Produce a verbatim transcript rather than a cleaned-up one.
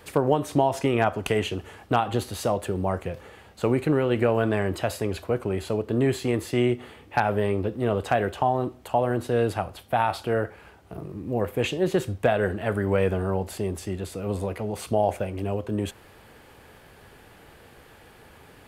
for one small skiing application, not just to sell to a market. So we can really go in there and test things quickly. So with the new C N C having the, you know, the tighter tol tolerances, how it's faster, um, more efficient, it's just better in every way than our old C N C. Just it was like a little small thing, you know, with the new.